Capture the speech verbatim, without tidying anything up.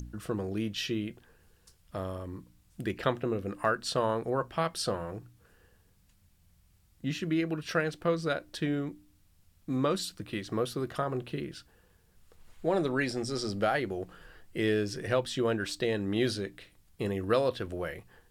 from a lead sheet, um, the accompaniment of an art song or a pop song, you should be able to transpose that to most of the keys, most of the common keys. One of the reasons this is valuable is it helps you understand music in a relative way.